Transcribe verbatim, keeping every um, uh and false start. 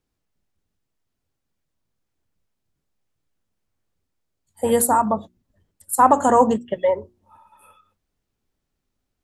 هي صعبة، صعبة كراجل كمان.